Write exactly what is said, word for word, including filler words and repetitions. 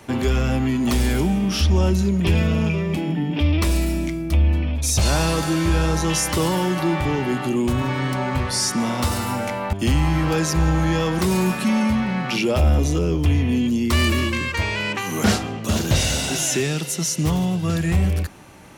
Ногами не ушла земля. Сяду я за стол дубовый грустно, и возьму я в руки джазовый винил. Сердце снова редко